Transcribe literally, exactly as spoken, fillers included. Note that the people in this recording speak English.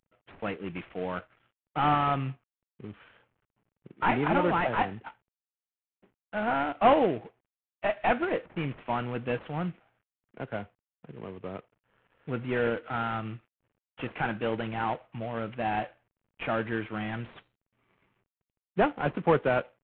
slightly before. Um, I, I don't like. I, uh, oh, Everett seems fun with this one. Okay, I can live with that. With your um, just kind of building out more of that Chargers Rams. Yeah, I support that.